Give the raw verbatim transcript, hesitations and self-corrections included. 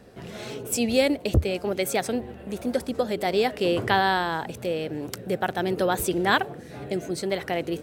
Si bien, este, como te decía, son distintos tipos de tareas que cada este, departamento va a asignar en función de las características